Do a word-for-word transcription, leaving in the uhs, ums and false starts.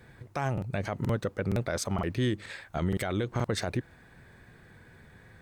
ตั้งนะครับไม่ว่าจะเป็นตั้งแต่สมัยที่มีการเลือกพรรคประชาธิ